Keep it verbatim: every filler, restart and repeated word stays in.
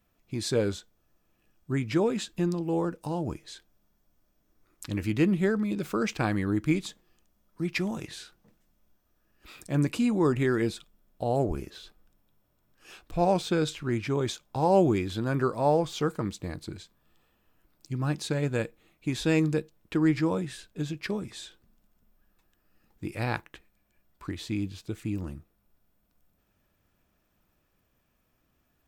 he says, "Rejoice in the Lord always." And if you didn't hear me the first time, he repeats, rejoice. And the key word here is always. Paul says to rejoice always and under all circumstances. You might say that he's saying that to rejoice is a choice. The act precedes the feeling.